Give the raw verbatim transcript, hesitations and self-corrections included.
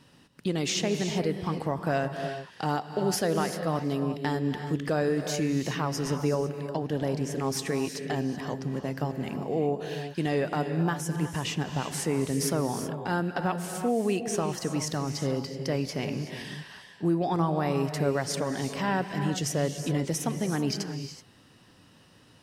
you know, shaven-headed punk rocker, uh, also liked gardening and would go to the houses of the old older ladies in our street and help them with their gardening, or, you know, uh, massively passionate about food and so on. Um, about four weeks after we started dating, we were on our way to a restaurant in a cab, and he just said, you know, there's something I need to tell you.